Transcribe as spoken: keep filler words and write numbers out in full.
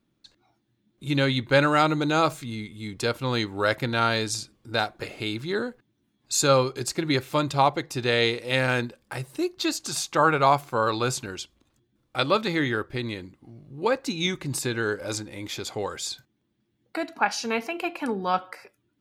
you know, you've been around them enough. You, you definitely recognize that behavior. So it's going to be a fun topic today. And I think just to start it off for our listeners, I'd love to hear your opinion. What do you consider as an anxious horse? Good question. I think it can look